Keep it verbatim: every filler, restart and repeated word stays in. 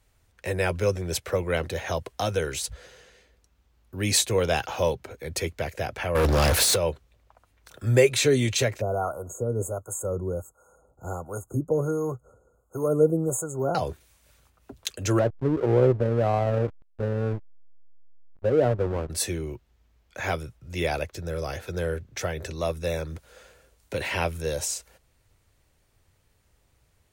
and now building this program to help others restore that hope and take back that power in life. So make sure you check that out and share this episode with um, with people who who are living this as well, directly, or they are they're, they are the ones who have the addict in their life and they're trying to love them, but have this